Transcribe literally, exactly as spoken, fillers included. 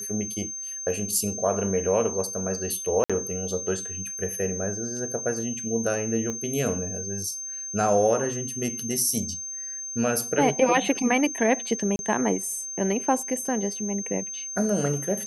filme que a gente se enquadra melhor, ou gosta mais da história, ou tem uns atores que a gente prefere mais, às vezes é capaz a gente mudar ainda de opinião, né? Às vezes, na hora, a gente meio que decide. Mas pra mim. É, eu acho que Minecraft também tá, mas eu nem faço questão de assistir Minecraft. Ah, não, Minecraft